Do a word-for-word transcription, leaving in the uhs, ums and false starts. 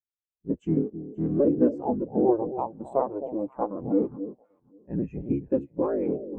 that you, you lay this on the board on top of the solder that you want to try to remove. And as you heat this braid,